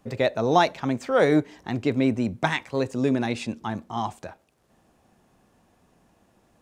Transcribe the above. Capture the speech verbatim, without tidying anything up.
to get the light coming through and give me the backlit illumination I'm after.